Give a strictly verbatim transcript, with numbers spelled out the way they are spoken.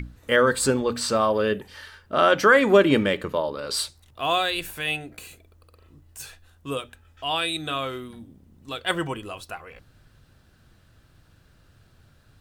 Eriksen looks solid. Uh, Dre, what do you make of all this? I think... Look, I know... Like, everybody loves Dario.